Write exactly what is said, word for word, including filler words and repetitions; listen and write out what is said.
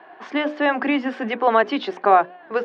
Следствием кризиса дипломатического